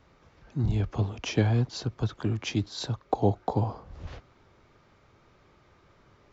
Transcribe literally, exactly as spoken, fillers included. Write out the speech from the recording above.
не получается подключиться к окко